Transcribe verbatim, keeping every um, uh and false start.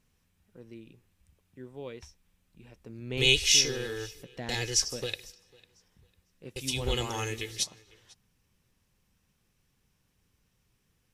or the your voice, you have to make, make sure, sure that that, that is clicked. clicked. If, if you, you want to monitor yourself.